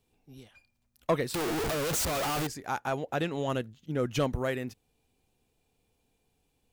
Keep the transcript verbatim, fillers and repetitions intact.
Yeah. Okay, so uh, let's talk. Obviously, I, I, I didn't want to, you know, jump right into